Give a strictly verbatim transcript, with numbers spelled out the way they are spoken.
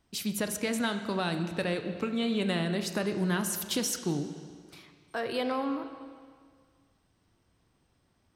Švýcarské známkování, které je úplně jiné než tady u nás v Česku. Jenom